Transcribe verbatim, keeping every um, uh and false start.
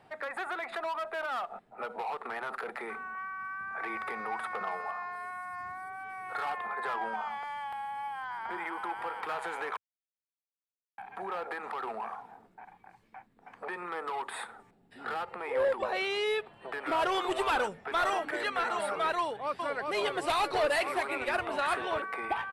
कैसे सिलेक्शन होगा तेरा? मैं बहुत मेहनत करके रीड के नोट्स बनाऊंगा, रात भर जागूंगा, फिर यूट्यूब पर क्लासेस देखूंगा, पूरा दिन पढ़ूंगा, दिन में नोट्स, रात में यूट्यूब। भाई मारो मुझे, मारो मारो मुझे, मारो मारो नहीं, ये मजाक हो रहा है। एक सेकंड यार, मजाक हो रहा है।